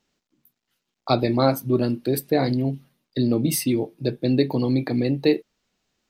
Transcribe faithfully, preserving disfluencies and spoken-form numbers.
Además durante este año, el novicio depende económicamente